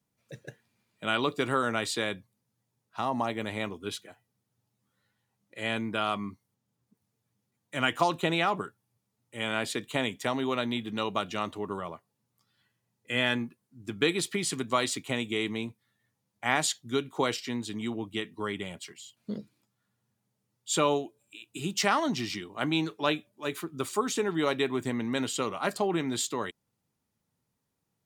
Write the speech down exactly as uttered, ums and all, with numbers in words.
And I looked at her and I said, how am I going to handle this guy? And, um, and I called Kenny Albert and I said, Kenny, tell me what I need to know about John Tortorella. And the biggest piece of advice that Kenny gave me, ask good questions and you will get great answers. Hmm. So he challenges you. I mean, like, like for the first interview I did with him in Minnesota, I've told him this story.